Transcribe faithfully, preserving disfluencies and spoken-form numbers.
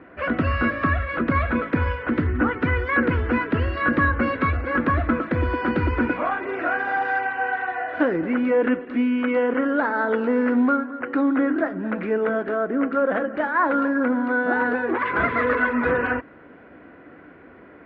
हरियर पियर लाल में कौन रंग लगा दूं घर गाल में।